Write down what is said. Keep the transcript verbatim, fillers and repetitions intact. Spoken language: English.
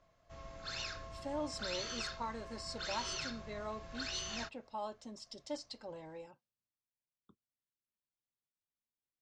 Fellsmere is part of the Sebastian-Vero Beach Metropolitan Statistical Area.